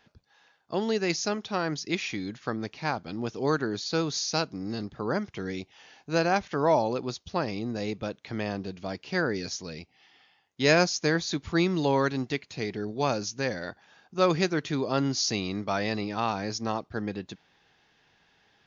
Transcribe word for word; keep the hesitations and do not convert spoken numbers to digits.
Only they sometimes issued from the cabin with orders so sudden and peremptory, that after all it was plain they but commanded vicariously. Yes, their supreme lord and dictator was there, though hitherto unseen by any eyes not permitted to